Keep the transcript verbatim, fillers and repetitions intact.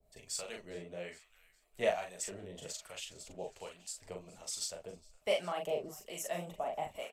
things. So I don't really know. Yeah, and it's a really interesting question as to what point the government has to step in. BitMyGate was is owned by Epic,